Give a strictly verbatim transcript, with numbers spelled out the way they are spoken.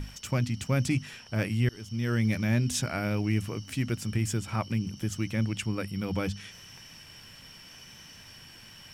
twenty twenty uh, year is nearing an end. Uh, we have a few bits and pieces happening this weekend, which we'll let you know about